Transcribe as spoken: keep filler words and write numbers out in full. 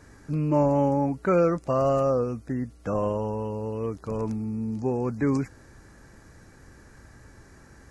Moker palpita, come vodus